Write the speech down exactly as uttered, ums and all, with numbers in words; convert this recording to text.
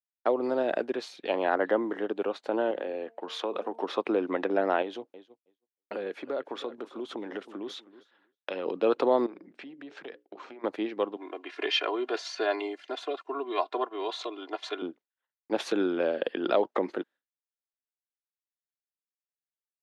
باحاول إن أنا أدرس يعني على جنب غير دراستي أنا آآ كورسات آخُد كورسات للمجال اللي أنا عايزه. آآ في بقى كورسات بفلوس ومن غير فلوس. آآ وده طبعًا في بيفرق وفي ما فيش برضه ما بيفرقش أوي، بس يعني في نفس الوقت كُلّه بيعتبر بيوصّل لنفس ال نفس ال الoutcome في ال